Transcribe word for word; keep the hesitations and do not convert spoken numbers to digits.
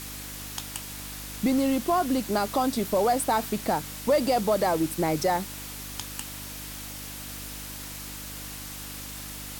Benin Republic na country for West Africa wey get border with Niger.